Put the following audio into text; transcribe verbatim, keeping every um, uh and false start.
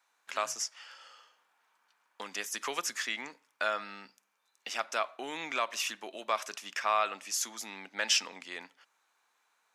Classes. Und jetzt die Kurve zu kriegen, ähm, ich habe da unglaublich viel beobachtet, wie Karl und wie Susan mit Menschen umgehen.